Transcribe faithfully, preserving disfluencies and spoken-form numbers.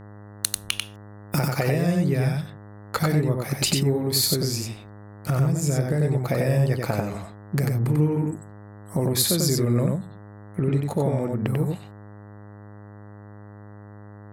Akayanja kali wakati w'olusozi. Amazzi agali mu kayanja kano ga bbululu. Olusozi luno luliko omuddo